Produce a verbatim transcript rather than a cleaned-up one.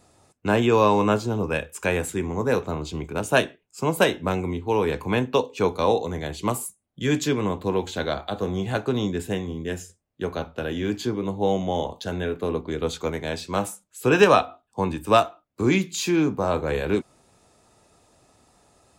内容は同じなので使いやすいものでお楽しみください。その際、番組フォローやコメント、評価をお願いします。YouTube の登録者があとにひゃくにんでせんにんです。よかったら YouTube の方もチャンネル登録よろしくお願いします。それでは本日は VTuber がやる